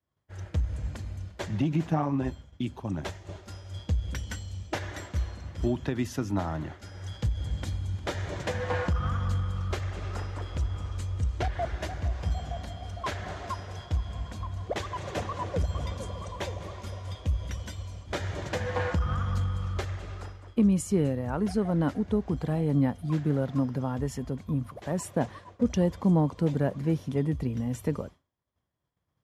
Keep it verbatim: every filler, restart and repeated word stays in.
Digitalne ikone. Putevi saznanja. Emisija je realizovana u toku trajanja jubilarnog dvadesetog Infofesta početkom oktobra dve hiljade trinaeste. godine.